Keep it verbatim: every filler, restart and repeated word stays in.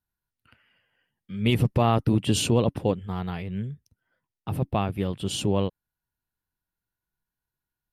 Mi fapa tu cu sual a phawt hna nain a fapa vial cu sual.